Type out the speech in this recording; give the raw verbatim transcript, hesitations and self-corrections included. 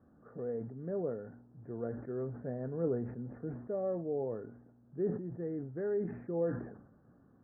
Craig Miller, Director of Fan Relations for Star Wars. This is a very short